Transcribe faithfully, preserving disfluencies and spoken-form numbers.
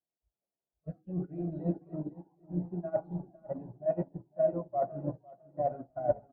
Justin Green lives in Cincinnati and is married to fellow botanist Carol Farrell.